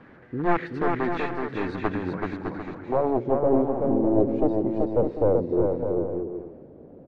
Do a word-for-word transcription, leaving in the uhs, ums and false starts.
Nie chcę być zbyt głośny. Ja już tutaj wszystkich serdecznie.